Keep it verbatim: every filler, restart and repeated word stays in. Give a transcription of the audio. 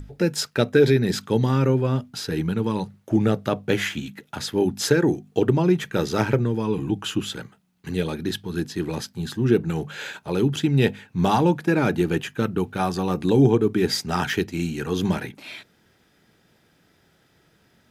Otec Kateřiny z Komárova se jmenoval Kunata Pešík a svou dceru od malička zahrnoval luxusem. Měla k dispozici vlastní služebnou, ale upřímně málo která děvečka dokázala dlouhodobě snášet její rozmary.